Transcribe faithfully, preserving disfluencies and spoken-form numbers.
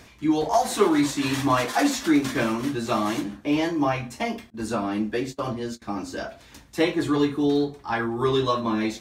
You will also receive my ice cream cone design and my tank design based on his concept. Tank is really cool. I really love my ice